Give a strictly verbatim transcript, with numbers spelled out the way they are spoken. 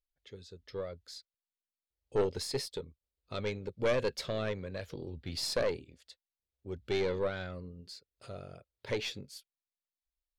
manufacturers of drugs or the system. I mean, the, where the time and effort will be saved would be around uh, patients